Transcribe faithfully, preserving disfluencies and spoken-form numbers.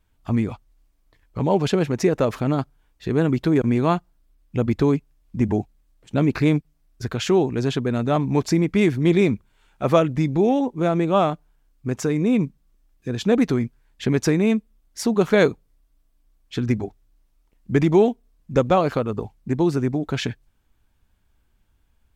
אמירה. והמאור בשמש מציע את ההבחנה שבין הביטוי אמירה לביטוי דיבור. בשני מקרים זה קשור לזה שבן אדם מוציא מפיו מילים, אבל דיבור ואמירה מציינים, אלה שני ביטויים, שמציינים סוג אחר של דיבור. בדיבור, דבר אחד לדור. דיבור זה דיבור קשה.